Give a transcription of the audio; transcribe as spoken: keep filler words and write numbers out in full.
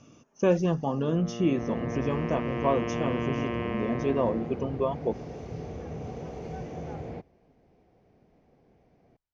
在线仿真器总是将待开发的嵌入式系统连接到一个终端或